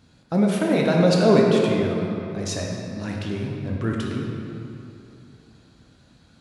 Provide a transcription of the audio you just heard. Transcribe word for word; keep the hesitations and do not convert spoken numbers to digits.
"I'm afraid I must owe it to you," I said, lightly and brutally.